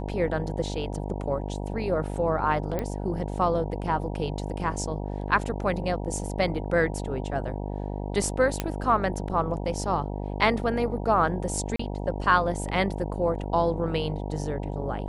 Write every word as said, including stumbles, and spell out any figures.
peered under the shades of the porch three or four idlers who had followed the cavalcade to the castle, after pointing out the suspended birds to each other, dispersed with comments upon what they saw, and when they were gone, the street, the palace, and the court all remained deserted alike.